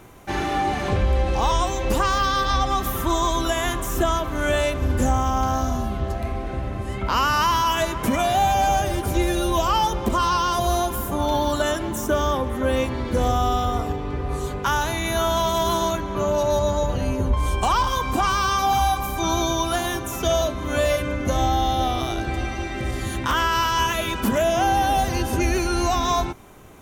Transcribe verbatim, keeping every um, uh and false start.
All powerful and sovereign God, I praise you. All powerful and sovereign God, I honor you. All powerful and sovereign God, I praise you. All